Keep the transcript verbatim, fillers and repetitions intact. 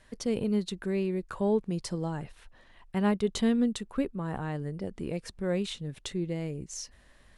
in a degree recalled me to life, and I determined to quit my island at the expiration of two days.